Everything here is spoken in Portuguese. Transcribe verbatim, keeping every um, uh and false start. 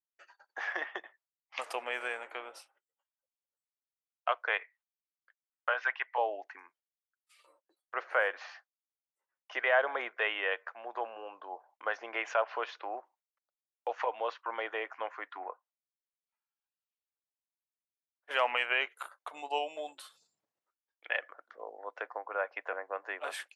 Não estou uma ideia na cabeça. Ok. Vamos aqui para o último. Preferes criar uma ideia que muda o mundo, mas ninguém sabe que foste tu? Ou famoso por uma ideia que não foi tua? Já uma ideia que, que mudou o mundo. É, mas vou, vou ter que concordar aqui também contigo. Acho que